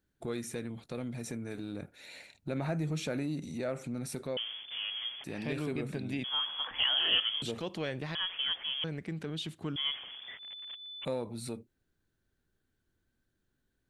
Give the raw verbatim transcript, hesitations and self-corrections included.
كويس يعني محترم، بحيث ان ال... لما حد يخش عليه يعرف ان انا ثقة، يعني ليه حلو خبرة في جدا ال... دي. مش بالظبط. خطوة يعني، دي حاجة انك انت ماشي في كل. اه بالظبط.